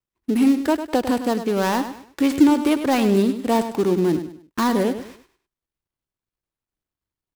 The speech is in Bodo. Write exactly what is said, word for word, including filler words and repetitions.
भेंकट तथाचार्यआ कृष्णदेव रायनि राजगुरुमोन आरो